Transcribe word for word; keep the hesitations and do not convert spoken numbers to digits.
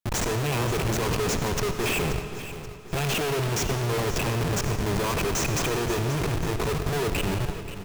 So now that he's also a small technician. Last year when he was spending a lot of time in his company's office, he started a new company called Hurricane,